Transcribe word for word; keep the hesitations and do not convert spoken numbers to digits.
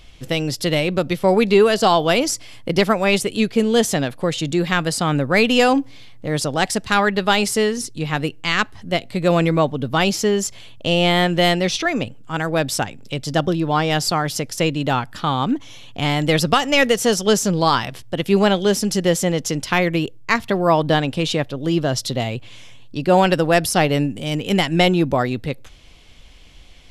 things today. But before we do, as always, the different ways that you can listen. Of course, you do have us on the radio. There's Alexa-powered devices. You have the app that could go on your mobile devices. And then there's streaming on our website. It's W I S R six eighty dot com. And there's a button there that says Listen Live. But if you want to listen to this in its entirety after we're all done, in case you have to leave us today, you go onto the website, and, and in that menu bar, you pick